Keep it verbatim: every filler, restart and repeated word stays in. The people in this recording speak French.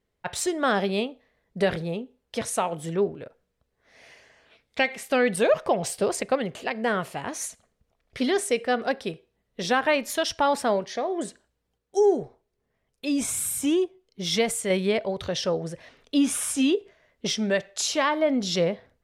absolument rien de rien qui ressort du lot, là. Fait que c'est un dur constat, c'est comme une claque d'en face. Puis là, c'est comme, OK, j'arrête ça, je passe à autre chose. Ou, ici, j'essayais autre chose. Ici, je me challengeais